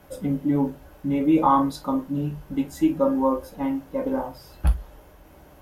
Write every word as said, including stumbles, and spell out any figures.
Include Navy Arms Company, Dixie Gun Works, and Cabela's.